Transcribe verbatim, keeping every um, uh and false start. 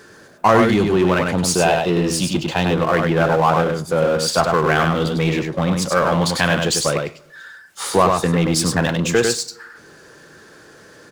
arguably, when it comes to that, is you could kind of argue that a lot of the stuff around those major points are almost kind of just like fluff and maybe some kind of interest.